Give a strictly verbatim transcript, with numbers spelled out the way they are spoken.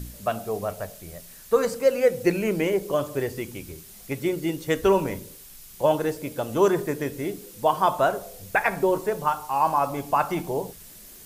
बन के उभर सकती है। तो इसके लिए दिल्ली में एक कॉन्स्पिरेसी की गई कि जिन जिन क्षेत्रों में कांग्रेस की कमजोर स्थिति थी वहां पर बैकडोर से आम आदमी पार्टी को